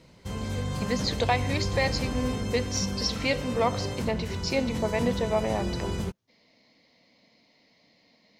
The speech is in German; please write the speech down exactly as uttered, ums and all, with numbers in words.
Die bis zu drei höchstwertigen Bits des vierten Blocks identifizieren die verwendete Variante.